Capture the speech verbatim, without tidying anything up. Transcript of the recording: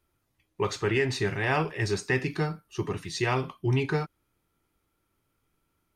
L'experiència real és estètica, superficial, única...